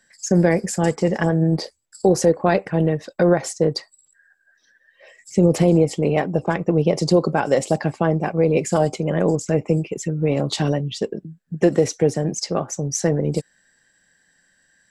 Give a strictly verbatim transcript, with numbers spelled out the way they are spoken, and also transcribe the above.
So I'm very excited and also quite kind of arrested simultaneously at the fact that we get to talk about this. Like, I find that really exciting, and I also think it's a real challenge that that this presents to us on so many different